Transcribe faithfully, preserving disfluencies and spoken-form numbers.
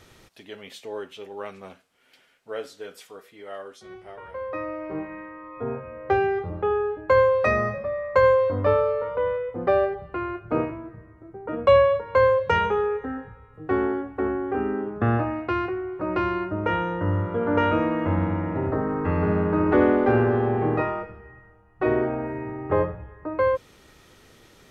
to give me storage that'll run the residence for a few hours in the power out.